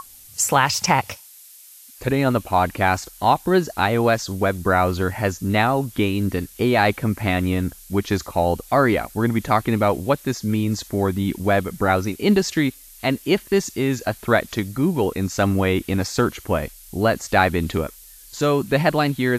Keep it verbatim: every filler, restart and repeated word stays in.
slash tech. Today on the podcast, Opera's iOS web browser has now gained an A I companion, which is called Aria. We're going to be talking about what this means for the web browsing industry and if this is a threat to Google in some way in a search play. Let's dive into it. So the headline here